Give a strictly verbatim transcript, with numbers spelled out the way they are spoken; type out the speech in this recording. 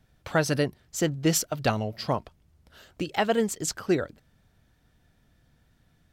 President said this of Donald Trump. The evidence is clear.